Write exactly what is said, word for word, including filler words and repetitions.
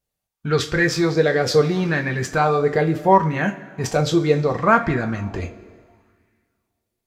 Los precios de la gasolina en el estado de California están subiendo rápidamente.